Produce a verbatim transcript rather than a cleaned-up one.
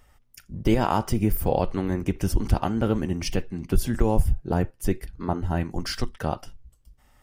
Derartige Verordnungen gibt es unter anderem in den Städten Düsseldorf, Leipzig, Mannheim und Stuttgart.